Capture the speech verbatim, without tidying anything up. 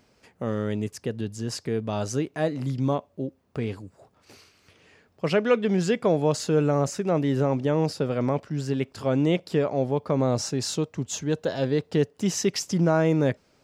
une étiquette de disque basée à Lima, au Pérou. Prochain bloc de musique, on va se lancer dans des ambiances vraiment plus électroniques. On va commencer ça tout de suite avec T sixty-nine.